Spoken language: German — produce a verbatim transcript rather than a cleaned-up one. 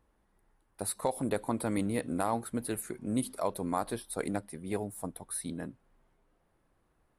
Das Kochen der kontaminierten Nahrungsmittel führt nicht automatisch zur Inaktivierung von Toxinen.